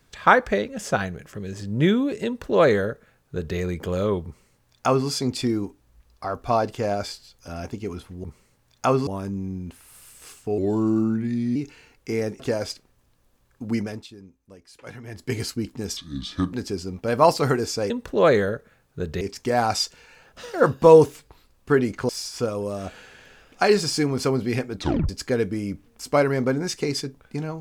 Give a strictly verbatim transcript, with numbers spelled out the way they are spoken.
high-paying assignment from his new employer, the Daily Globe. I was listening to our podcast. Uh, I think it was I was one forty, and cast we mentioned like Spider-Man's biggest weakness is hypnotism, but I've also heard us say employer the day it's gas. They're both pretty close, so uh, I just assume when someone's being hypnotized, it's going to be Spider-Man. But in this case, it you know.